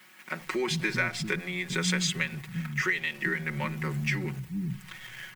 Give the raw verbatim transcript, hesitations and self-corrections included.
and post-disaster needs assessment training during the month of June.